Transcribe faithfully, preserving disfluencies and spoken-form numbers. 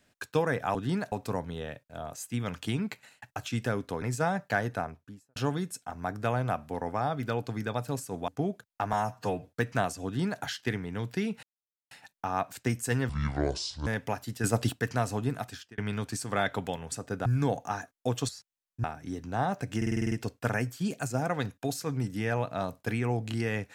ktorej autorom je Stephen King a čítajú to Niza, Kajetán Písažovic a Magdalena Borová. Vydalo to vydavateľstvo Vapuk a má to pätnásť hodín a štyri minúty. A v tej cene vy vlastne platíte za tých pätnásť hodín a tie štyri minúty sú vraj ako bonus. A teda. No a o čo sa jedná, tak je to tretí a zároveň posledný diel uh, trilógie